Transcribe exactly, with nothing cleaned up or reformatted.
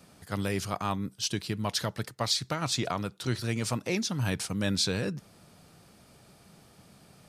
kan leveren aan een stukje maatschappelijke participatie, aan het terugdringen van eenzaamheid van mensen. Hè?